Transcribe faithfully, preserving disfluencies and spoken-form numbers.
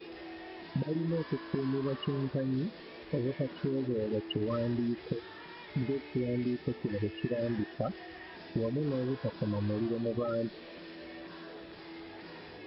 balina okukuumibwa kyenkanyi obutakyebeera kiwandiiko ng'ekiwandiiko kino bwe kirambika wamu n'obutakoma muliro mu bantu.